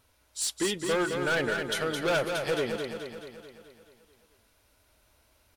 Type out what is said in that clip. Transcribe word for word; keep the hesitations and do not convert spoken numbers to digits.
Speedbird Niner, turn left, heading.